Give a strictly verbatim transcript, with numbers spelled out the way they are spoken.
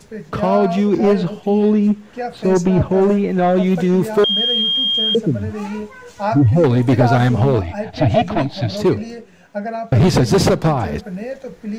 called you is holy, so be holy in all you do. Be holy because I am holy. So he quotes this too. He says this applies.